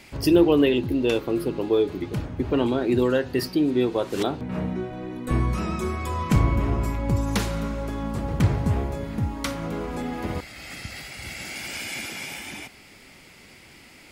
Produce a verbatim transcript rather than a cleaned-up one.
சின்ன குழந்தைகளுக்கு இந்த ஃபங்க்ஷன் ரொம்பவே பிடிக்கும். இப்போ நம்ம இதோட டெஸ்டிங் வீடியோ பார்த்துடலாம்.